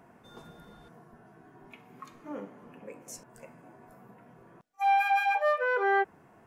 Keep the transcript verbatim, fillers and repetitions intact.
Hmm, wait. Okay.